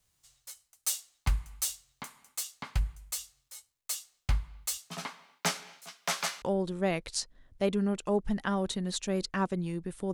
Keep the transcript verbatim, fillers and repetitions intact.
All direct, they do not open out in a straight avenue before